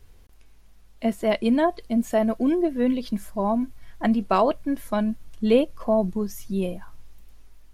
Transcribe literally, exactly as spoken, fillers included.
Es erinnert in seiner ungewöhnlichen Form an die Bauten von Le Corbusier.